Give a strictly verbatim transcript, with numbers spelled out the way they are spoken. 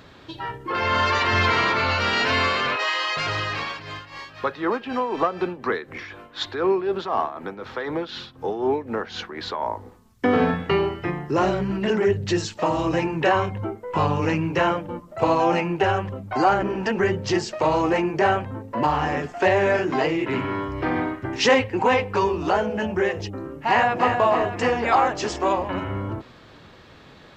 But the original London Bridge still lives on in the famous old nursery song. London Bridge is falling down, falling down, falling down. London Bridge is falling down, my fair lady. Shake and quake, oh London Bridge, have a ball till your arches fall.